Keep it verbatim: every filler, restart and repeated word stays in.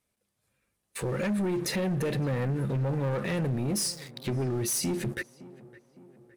For every ten dead men among our enemies, you will receive a